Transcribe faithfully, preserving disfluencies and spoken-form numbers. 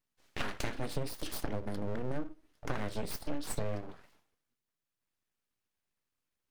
Aquest registre se li denomina registre C E O.